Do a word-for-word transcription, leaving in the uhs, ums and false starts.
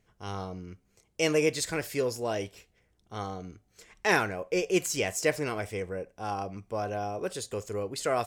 Um, and, like, it just kind of feels like, um, I don't know. It, it's, yeah, it's definitely not my favorite. Um, but uh, let's just go through it. We start off